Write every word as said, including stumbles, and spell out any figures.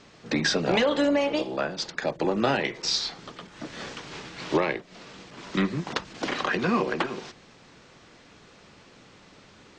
decent help. Mildew, maybe? The last couple of nights. Right. Mm-hmm. I know, I know.